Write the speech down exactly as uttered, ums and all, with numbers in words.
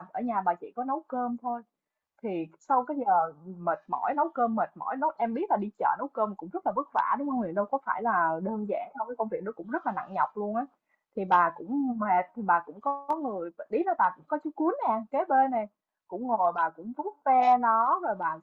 ở nhà bà chỉ có nấu cơm thôi. Thì sau cái giờ mệt mỏi nấu cơm mệt mỏi nấu em biết là đi chợ nấu cơm cũng rất là vất vả đúng không? Thì đâu có phải là đơn giản đâu, cái công việc đó cũng rất là nặng nhọc luôn á. Thì bà cũng mệt thì bà cũng có người, ý là bà cũng có chú cún nè kế bên này, cũng ngồi bà cũng vuốt ve nó rồi bà